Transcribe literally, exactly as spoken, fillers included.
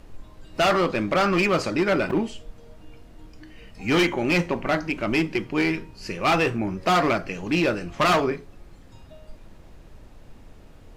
tarde o temprano iba a salir a la luz. Y hoy con esto prácticamente pues se va a desmontar la teoría del fraude.